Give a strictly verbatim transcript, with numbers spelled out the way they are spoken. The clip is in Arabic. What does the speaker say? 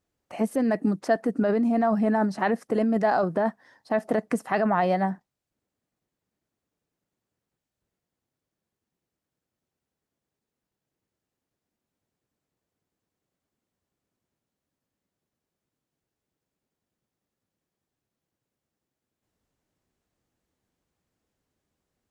تحس إنك متشتت ما بين هنا وهنا، مش عارف تلم ده أو ده، مش عارف تركز في حاجة معينة.